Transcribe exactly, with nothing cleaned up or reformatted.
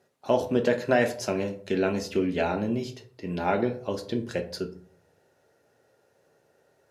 Auch mit der Kneifzange gelang es Juliane nicht, den Nagel aus dem Brett zu